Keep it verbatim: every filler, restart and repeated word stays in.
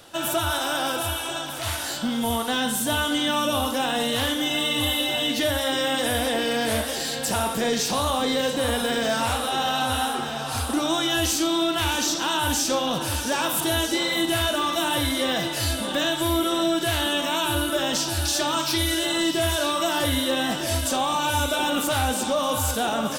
منظم یا رقیه میگه تپش های دل اول روی شونش عرشو رفته دیده رقیه به ورود قلبش شاکی دیده رقیه تا ابوالفضل گفتم